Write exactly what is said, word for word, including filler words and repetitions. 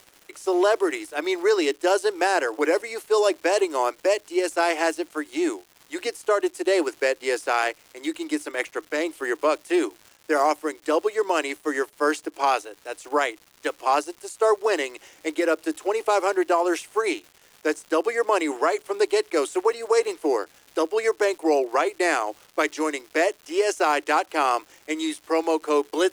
Celebrities. I mean, really, it doesn't matter. Whatever you feel like betting on, BetDSI has it for you. You get started today with BetDSI, and you can get some extra bang for your buck, too. They're offering double your money for your first deposit. That's right. Deposit to start winning and get up to twenty-five hundred dollars free. That's double your money right from the get-go. So what are you waiting for? Double your bankroll right now by joining Bet D S I dot com and use promo code